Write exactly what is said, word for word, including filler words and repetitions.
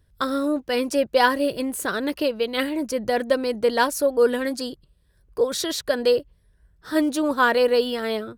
आउं पंहिंजे प्यारे इंसान खे विञाइण जे दर्द में दिलासो ॻोल्हण जी कोशिश कंदे हंजूं हारे रही आहियां।